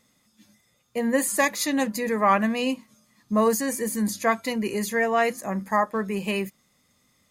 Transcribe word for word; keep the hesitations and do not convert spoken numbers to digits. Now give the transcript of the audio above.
In this section of Deuteronomy, Moses is instructing the Israelites on proper behavior.